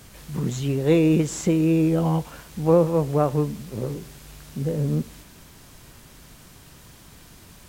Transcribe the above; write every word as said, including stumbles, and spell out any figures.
Vous irez, c'est en... voir... Euh, euh,